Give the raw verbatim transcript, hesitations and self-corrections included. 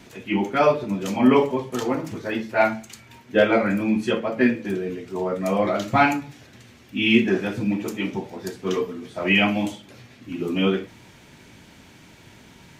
equivocados, se nos llamó locos, pero bueno, pues ahí está ya la renuncia patente del exgobernador al P A N, y desde hace mucho tiempo pues esto lo, lo sabíamos y los medios de